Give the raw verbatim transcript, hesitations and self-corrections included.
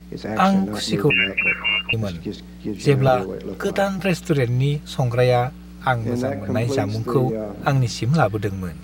आं खुसिखौ मोन जेब्ला गोदान रेस्टुरेन्टनि संग्राया आं मोजां मोननाय जामुंखौ आंनिसिम लाबोदोंमोन